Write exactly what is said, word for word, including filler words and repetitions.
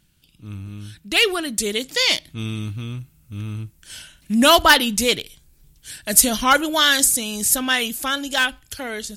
Mm-hmm. They would have did it then. Mm-hmm. Mm-hmm. Nobody did it until Harvey Weinstein. Somebody finally got courage